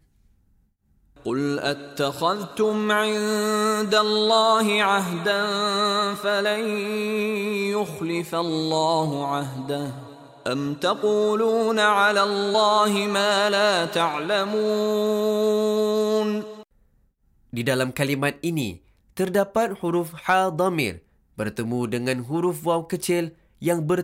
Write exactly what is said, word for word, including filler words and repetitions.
قل أتخذتم عند الله عهدا فلن يخلف الله عهده أم تقولون على الله ما لا تعلمون. Di dalam kalimat ini terdapat huruf ha dhamir bertemu dengan huruf waw kecil yang ber